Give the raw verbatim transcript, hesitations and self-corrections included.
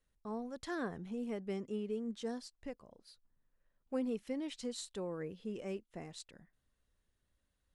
All the time he had been eating just pickles. When he finished his story, he ate faster.